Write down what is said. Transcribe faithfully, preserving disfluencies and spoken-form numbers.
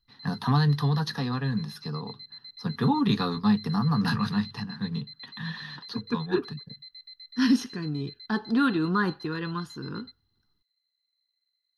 なんかたまに友達から言われるんですけど、その料理がうまいって何なんだろうなみたいな風にちょっと思ってて。確かに。あ、料理うまいって言われます？